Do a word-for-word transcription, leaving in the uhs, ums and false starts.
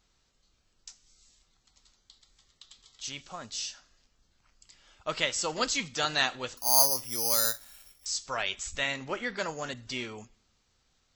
G-Punch. Okay, so once you've done that with all of your sprites, then what you're going to want to do